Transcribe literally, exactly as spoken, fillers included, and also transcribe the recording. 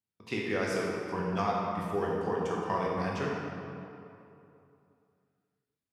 K P Is that were not before important to a product manager?